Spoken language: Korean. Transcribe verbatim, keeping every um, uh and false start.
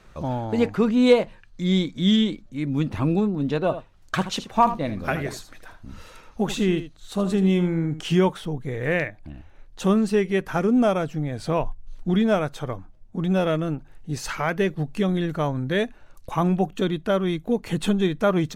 어. 이제 거기에 이, 이, 이 문, 당군 문제도 같이 포함되는 거예요. 알겠습니다. 혹시 선생님 기억 속에 전 세계 다른 나라 중에서 우리나라처럼 우리나라는 이 사 대 국경일 가운데 광복절이 따로 있고 개천절이 따로 있지